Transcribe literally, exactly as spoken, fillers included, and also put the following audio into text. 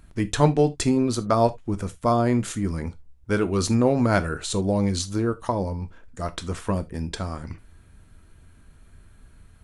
They tumbled teams about with a fine feeling that it was no matter so long as their column got to the front in time.